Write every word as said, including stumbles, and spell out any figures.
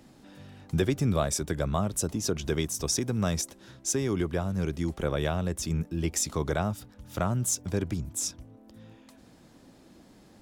devetindvajsetega marca tisoč devetsto sedemnajst se je v Ljubljani rodil prevajalec in leksikograf Franc Verbinc.